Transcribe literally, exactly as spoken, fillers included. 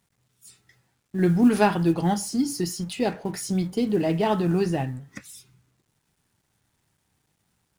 Le boulevard de Grancy se situe à proximité de la gare de Lausanne.